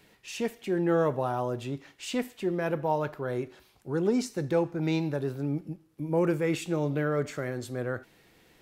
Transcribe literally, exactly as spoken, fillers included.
shift your neurobiology, shift your metabolic rate, release the dopamine that is the motivational neurotransmitter.